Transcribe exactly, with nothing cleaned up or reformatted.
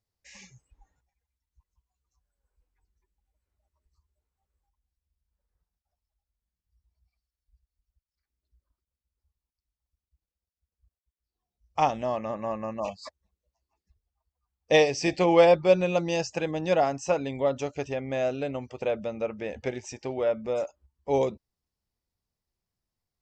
Ah, no, no, no, no, no. E sito web, nella mia estrema ignoranza, il linguaggio H T M L non potrebbe andare bene per il sito web o